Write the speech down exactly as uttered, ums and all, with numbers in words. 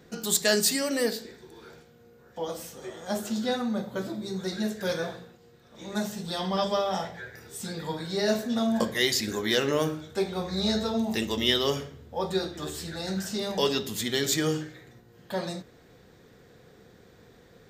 tus canciones. Pues así ya no me acuerdo bien de ellas, pero una se llamaba Sin Gobierno. Ok, Sin Gobierno. Tengo Miedo. Tengo Miedo. Odio tu Silencio. Odio tu Silencio. Calent